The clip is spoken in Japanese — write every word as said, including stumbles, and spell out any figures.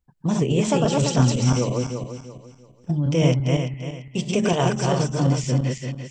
まず家探しをしたんですよ。なので、行ってからそうだったんです。